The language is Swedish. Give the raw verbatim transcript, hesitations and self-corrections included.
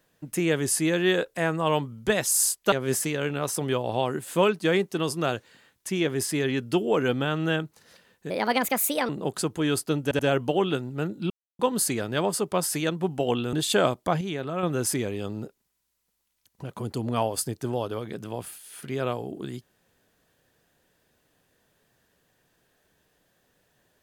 En tv-serie, en av de bästa tv-serierna som jag har följt. Jag är inte någon sån där tv-seriedåre, men eh, jag var ganska sen också på just den där bollen. Men lagom sen, jag var så pass sen på bollen att köpa hela den där serien. Jag kommer inte ihåg hur många avsnitt det var. Det var, det var flera år.